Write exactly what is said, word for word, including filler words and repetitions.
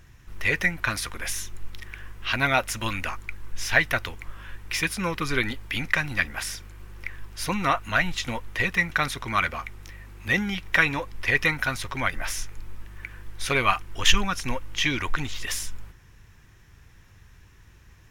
定点観測です。花がつぼんだ、咲いたと季節の訪れに敏感になります。そんな毎日の定点観測もあれば、年にいっかいの定点観測もあります。それはお正月のじゅうろくにちです。